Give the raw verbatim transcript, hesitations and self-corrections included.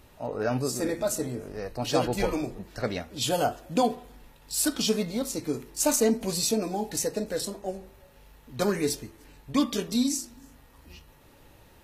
On, ce n'est pas sérieux. Ton je retire le mot. Très bien. Voilà. Donc, ce que je veux dire, c'est que ça, c'est un positionnement que certaines personnes ont dans l'U S P. D'autres disent,